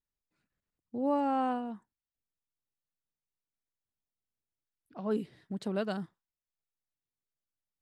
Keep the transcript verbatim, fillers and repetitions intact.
¡Wow! ¡Ay! Mucha plata.